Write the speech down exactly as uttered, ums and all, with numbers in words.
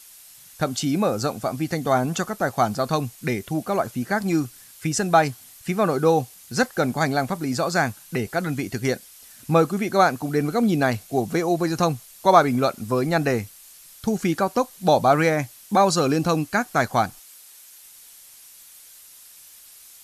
Thậm chí mở rộng phạm vi thanh toán cho các tài khoản giao thông để thu các loại phí khác như phí sân bay, phí vào nội đô, rất cần có hành lang pháp lý rõ ràng để các đơn vị thực hiện. Mời quý vị các bạn cùng đến với góc nhìn này của vê o vê Giao thông qua bài bình luận với nhan đề Thu phí cao tốc bỏ barrier, bao giờ liên thông các tài khoản.